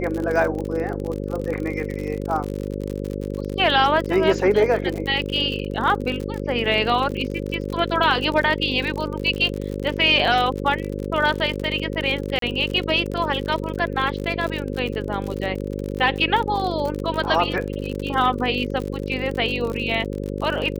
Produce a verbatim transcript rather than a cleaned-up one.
हमने लगाए हुए हैं वो मतलब देखने के लिए। हाँ उसके अलावा जो नहीं, है ये सही मुझे रहेगा ऐसा कि लगता नहीं? है कि हाँ बिल्कुल सही रहेगा। और इसी चीज को मैं थोड़ा आगे बढ़ा के ये भी बोलूंगी कि जैसे फंड थोड़ा सा इस तरीके से रेंज करेंगे कि भाई तो हल्का फुल्का नाश्ते का भी उनका इंतजाम हो जाए, ताकि ना वो उनको मतलब हाँ ये फिर भी लगे कि हाँ भाई सब कुछ चीजें सही हो रही है। और इतना